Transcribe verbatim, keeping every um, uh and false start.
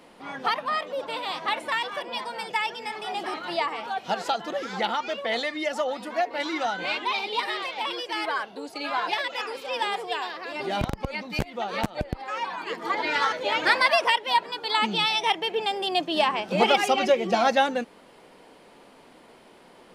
हर बार पीते हैं, हर साल सुनने को मिलता है कि नंदी ने दूध पिया है। हर साल तो नहीं, यहाँ पे पहले भी ऐसा हो चुका है, पहली बार है। यहाँ पे पहली बार, दूसरी बार, यहाँ पे दूसरी बार हुआ, यहाँ पर दूसरी बार। हम अभी घर पे अपने पिला के आए हैं, घर पे भी नंदी ने पिया है। मतलब सब जगह जहाँ जहाँ